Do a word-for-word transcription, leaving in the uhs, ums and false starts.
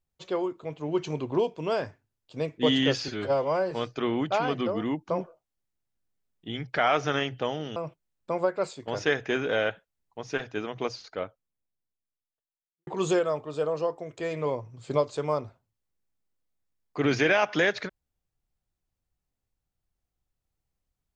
acho que é o- contra o último do grupo, não é? Que nem pode Isso, classificar mais. contra o Ah, último do então, grupo então, e em casa, né? Então, então vai com classificar. certeza, é, com certeza vão classificar. O Cruzeirão, o Cruzeirão joga com quem no, no final de semana? Cruzeiro é Atlético, né?